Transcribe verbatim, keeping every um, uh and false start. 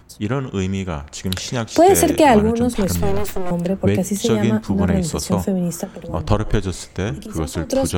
Puede ser que a algunos les suene su nombre porque así se llama una organización feminista peruana. Y quizás otros